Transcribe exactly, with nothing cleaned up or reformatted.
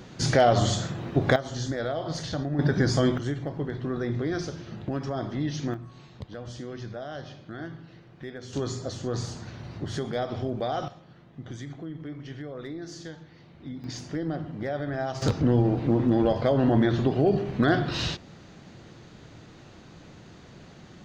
casos, o caso de Esmeraldas, que chamou muita atenção, inclusive com a cobertura da imprensa, onde uma vítima, já um senhor de idade, né, teve as suas, as suas, o seu gado roubado, inclusive com emprego de violência e extrema grave ameaça no, no, no local, no momento do roubo, né?